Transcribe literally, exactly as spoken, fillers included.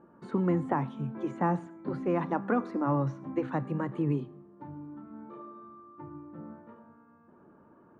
un mensaje. Quizás tú seas la próxima voz de Fátima T V.